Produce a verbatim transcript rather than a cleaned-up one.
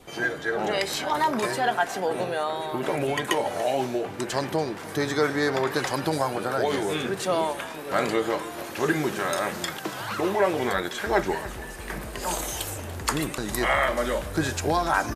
제가, 제가 그래, 시원한 무채랑 같이 먹으면. 이거 딱 먹으니까, 어, 뭐. 그 전통, 돼지갈비에 먹을 땐 전통 광고잖아요. 어, 음. 그렇죠. 나는 그래서 절임무 있잖아. 동그란 거보다 난 채가 좋아. 음. 이게. 아, 맞아. 그치, 조화가 안 돼.